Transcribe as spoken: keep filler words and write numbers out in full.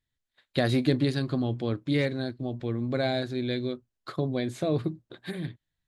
Que así que empiezan como por pierna, como por un brazo y luego como en Soul.